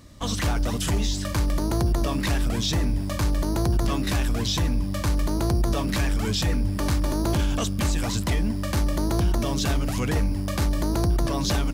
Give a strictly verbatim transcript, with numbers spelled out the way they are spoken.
Als het gaat dat het vriest, dan krijgen we zin. Dan krijgen we zin. Dan krijgen we zin. Als pizza als het kin, dan zijn we er voorin. Dan zijn we